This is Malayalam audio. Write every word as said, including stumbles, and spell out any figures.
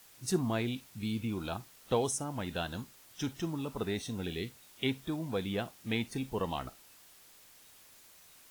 അഞ്ച് മൈൽ വീതിയുള്ള ടോസ മൈതാനം ചുറ്റുമുള്ള പ്രദേശങ്ങളിലെ ഏറ്റവും വലിയ മേച്ചിൽപ്പുറമാണ്.